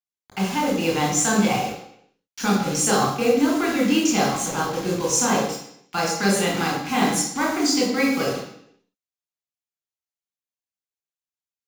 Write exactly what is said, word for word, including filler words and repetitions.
Ahead of the event Sunday, Trump himself gave no further details about the Google site. Vice President Mike Pence referenced it briefly.